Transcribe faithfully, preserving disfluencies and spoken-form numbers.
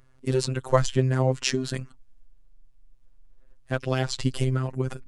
It isn't a question now of choosing. At last he came out with it.